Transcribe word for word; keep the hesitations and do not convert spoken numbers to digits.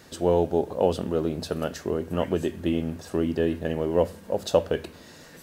as well, but I wasn't really into Metroid, not with it being three D. Anyway, we're off, off topic.